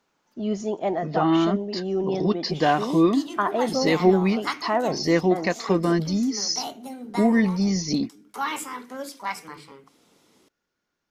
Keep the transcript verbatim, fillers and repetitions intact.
Route d'Areux, zéro huit zéro quatre-vingt-dix Ouldizy. Quoi ça pousse, quoi ce machin?